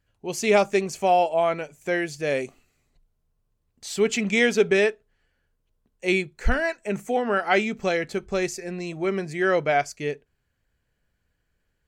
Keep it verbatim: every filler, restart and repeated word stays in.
we'll see how things fall on Thursday. Switching gears a bit, a current and former I U player took place in the women's Eurobasket.